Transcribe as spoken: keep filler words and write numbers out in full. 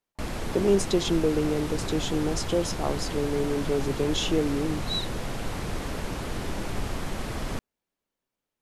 The main station building and the station master's house remain in residential use.